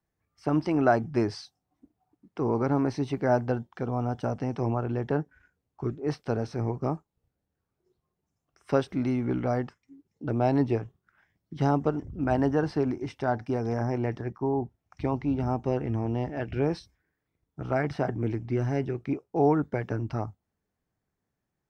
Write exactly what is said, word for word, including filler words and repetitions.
Something like this. तो अगर हम ऐसी शिकायत दर्ज करवाना चाहते हैं तो हमारा लेटर कुछ इस तरह से होगा। Firstly will write the manager. यहाँ पर मैनेजर से स्टार्ट किया गया है लेटर को, क्योंकि यहाँ पर इन्होंने एड्रेस राइट साइड में लिख दिया है जो कि ओल्ड पैटर्न था।